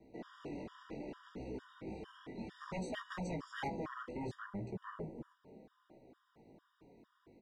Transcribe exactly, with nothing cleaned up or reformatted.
This sounds exactly what he's going to do.